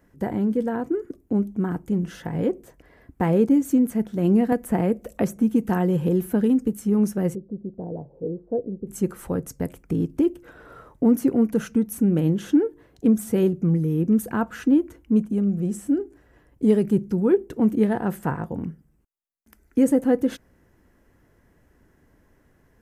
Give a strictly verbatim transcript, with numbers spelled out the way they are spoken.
eingeladen und Martin Scheidt. Beide sind seit längerer Zeit als digitale Helferin bzw. digitaler Helfer im Bezirk Volzberg tätig und sie unterstützen Menschen im selben Lebensabschnitt mit ihrem Wissen, ihrer Geduld und ihrer Erfahrung. Ihr seid heute